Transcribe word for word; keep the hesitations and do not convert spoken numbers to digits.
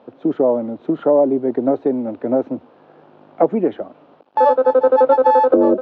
Zuschauerinnen und Zuschauer, liebe Genossinnen und Genossen, auf Wiederschauen.